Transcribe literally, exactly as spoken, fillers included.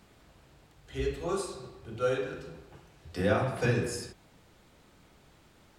Petrus bedeutet der Fels.